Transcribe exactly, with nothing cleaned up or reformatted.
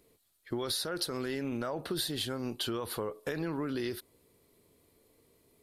He was certainly in no position to offer any relief.